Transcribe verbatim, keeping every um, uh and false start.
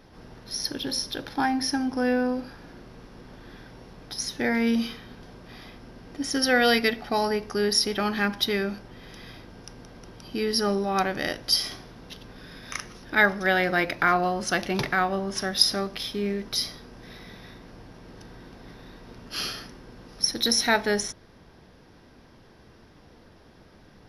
So just applying some glue, just very, this is a really good quality glue, so you don't have to use a lot of it. I really like owls. I think owls are so cute. So just have this